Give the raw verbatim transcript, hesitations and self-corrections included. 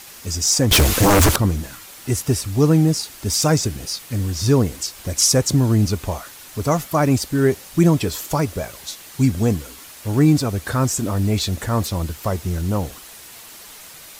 is essential in overcoming them. It's this willingness, decisiveness, and resilience that sets Marines apart. With our fighting spirit, we don't just fight battles, we win them. Marines are the constant our nation counts on to fight the unknown.